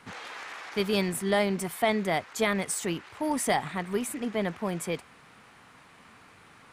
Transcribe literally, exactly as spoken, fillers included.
Vivian's lone defender, Janet Street Porter, had recently been appointed